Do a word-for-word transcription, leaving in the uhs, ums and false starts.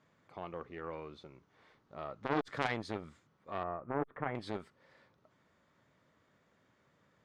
Condor Heroes and uh, those kinds of uh, those kinds of